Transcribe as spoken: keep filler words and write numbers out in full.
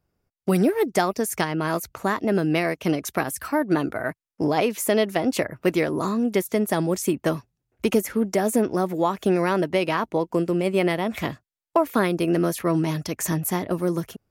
When you're a Delta SkyMiles Platinum American Express card member, life's an adventure with your long-distance amorcito. Because who doesn't love walking around the Big Apple con tu media naranja? Or finding the most romantic sunset overlooking